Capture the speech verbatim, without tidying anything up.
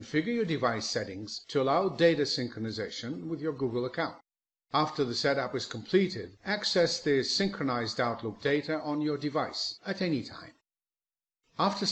Configure your device settings to allow data synchronization with your Google account. After the setup is completed, access the synchronized Outlook data on your device at any time. After